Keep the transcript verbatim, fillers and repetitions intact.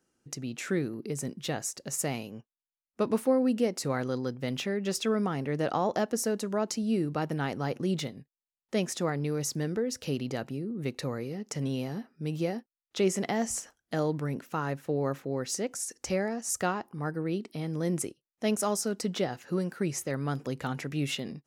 To be true isn't just a saying. But before we get to our little adventure, just a reminder that all episodes are brought to you by the Nightlight Legion. Thanks to our newest members, Katie W., Victoria, Tania, Migya, Jason S., L Brink five four four six, Tara, Scott, Marguerite, and Lindsay. Thanks also to Jeff, who increased their monthly contribution.